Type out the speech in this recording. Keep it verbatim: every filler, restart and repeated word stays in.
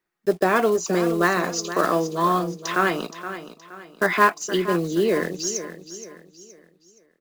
The battles may last for a long time, perhaps even years.